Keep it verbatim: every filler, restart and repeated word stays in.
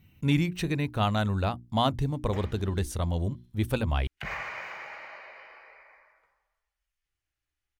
നിരീക്ഷകനെ കാണാനുള്ള മാധ്യമപ്രവർത്തകരുടെ ശ്രമവും വിഫലമായി